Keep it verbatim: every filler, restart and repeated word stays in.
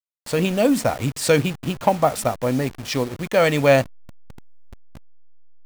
So he knows that. He, so he, he combats that by making sure that if we go anywhere